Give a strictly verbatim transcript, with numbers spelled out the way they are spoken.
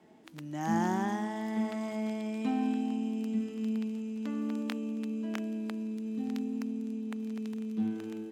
night.